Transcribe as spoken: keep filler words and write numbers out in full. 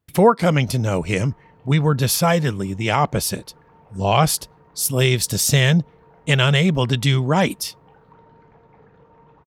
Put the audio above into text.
Before coming to know him, we were decidedly the opposite, lost, slaves to sin, and unable to do right.